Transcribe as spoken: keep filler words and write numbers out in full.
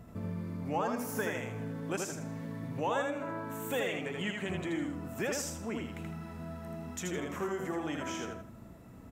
One thing, listen, one thing that you can do this week to improve your leadership.